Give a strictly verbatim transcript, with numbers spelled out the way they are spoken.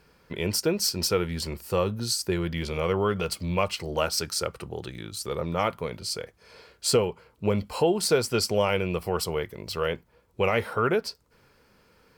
instance, instead of using thugs, they would use another word that's much less acceptable to use that I'm not going to say. So when Poe says this line in The Force Awakens, right, when I heard it,